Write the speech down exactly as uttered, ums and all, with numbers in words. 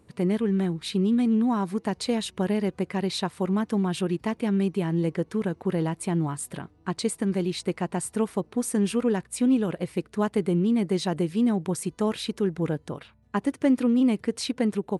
partenerul meu și nimeni nu a avut aceeași părere pe care și-a format-o majoritatea media în legătură cu relația noastră. Acest înveliș de catastrofă pus în jurul acțiunilor efectuate de mine deja devine obositor și tulburător. Atât pentru mine cât și pentru copii.